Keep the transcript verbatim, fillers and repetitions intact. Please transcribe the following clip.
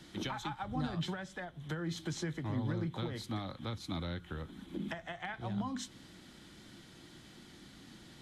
Johnson? I, I want to no. address that very specifically, oh, really that, quick. That's not, that's not accurate. A, a, yeah. Amongst